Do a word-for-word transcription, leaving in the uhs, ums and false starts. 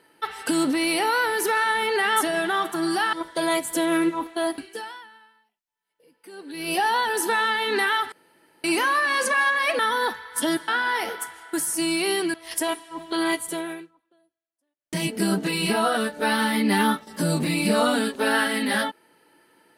Could be yours right now. Turn off the light, the lights, turn off the dark. It could be yours right now. Yours right now. Tonight we're seeing the turn off the lights, turn off the. They could be yours right now. Could be yours right now.